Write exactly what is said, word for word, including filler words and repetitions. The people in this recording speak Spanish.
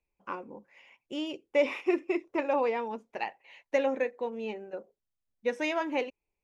amo. Y te te lo voy a mostrar, te lo recomiendo. Yo soy evangélica